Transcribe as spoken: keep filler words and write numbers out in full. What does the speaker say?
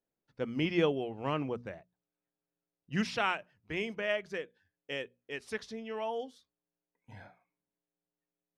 The media will run with that. You shot beanbags at at at sixteen-year-olds? Yeah.